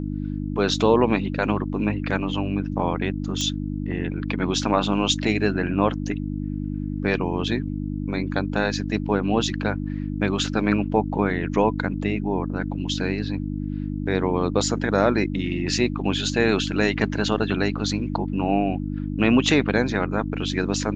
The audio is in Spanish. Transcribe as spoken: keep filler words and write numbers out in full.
Pues todo lo mexicano, grupos mexicanos son mis favoritos. El que me gusta más son los Tigres del Norte, pero sí, me encanta ese tipo de música. Me gusta también un poco el rock antiguo, ¿verdad? Como usted dice, pero es bastante agradable. Y sí, como dice usted, usted le dedica tres horas, yo le dedico cinco. No, no hay mucha diferencia, ¿verdad? Pero sí es bastante.